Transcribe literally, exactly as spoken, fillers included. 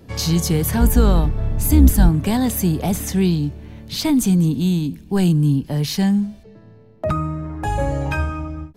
直觉操作 Samsung Galaxy S 三， 善解你意，为你而生。